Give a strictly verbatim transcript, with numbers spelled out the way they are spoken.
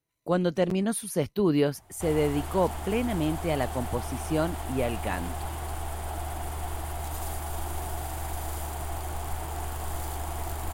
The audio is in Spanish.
Cuando terminó sus estudios, se dedicó plenamente a la composición y al canto.